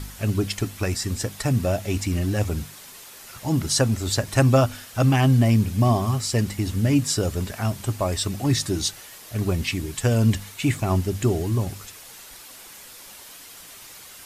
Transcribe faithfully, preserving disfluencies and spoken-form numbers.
and which took place in September eighteen eleven. On the seventh of September, a man named Ma sent his maidservant out to buy some oysters, and when she returned, she found the door locked.